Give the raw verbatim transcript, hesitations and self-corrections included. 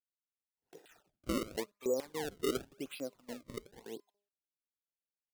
O plano, eu lembro que eu tinha também